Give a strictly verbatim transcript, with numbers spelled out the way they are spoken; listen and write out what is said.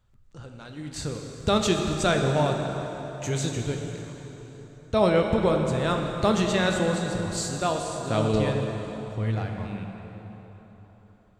很难预测。当其不在的话，爵士绝对赢。但我觉得不管怎样，当其现在说是什么十到十二天回来嘛。